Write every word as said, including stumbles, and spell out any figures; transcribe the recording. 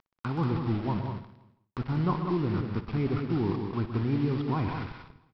I wonder who won, but I'm not cool enough to play the fool with Benilio's wife.